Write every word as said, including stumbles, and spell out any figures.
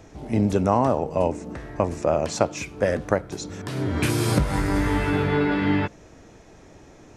in denial of, of uh, such bad practice.